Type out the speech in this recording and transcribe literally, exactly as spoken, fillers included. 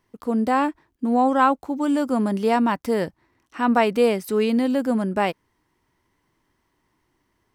फरखुन्दा न'आव रावखौबो लोगो मोनलिया माथो, हामबाय दे जयैनो लोगो मोनबाय।